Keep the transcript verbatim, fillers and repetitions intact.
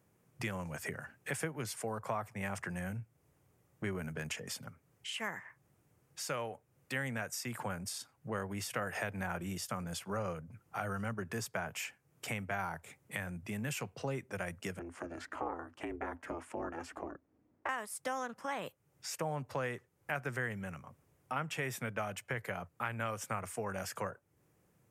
dealing with here. If it was four o'clock in the afternoon, we wouldn't have been chasing him. Sure. So during that sequence where we start heading out east on this road, I remember dispatch came back, and the initial plate that I'd given for this car came back to a Ford Escort. Oh, stolen plate. Stolen plate at the very minimum. I'm chasing a Dodge pickup. I know it's not a Ford Escort.